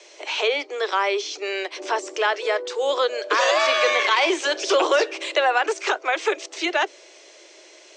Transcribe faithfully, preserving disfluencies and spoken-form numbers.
heldenreichen, fast gladiatorenartigen Reise zurück. Dabei war das gerade mal fünf, vier